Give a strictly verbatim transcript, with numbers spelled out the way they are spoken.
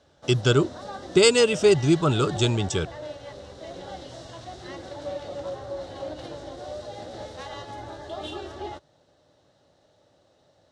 ఇద్దరూ టేనెరిఫే ద్వీపంలో జన్మించారు.